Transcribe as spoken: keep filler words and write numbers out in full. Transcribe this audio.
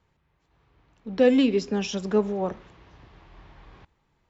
удали весь наш разговор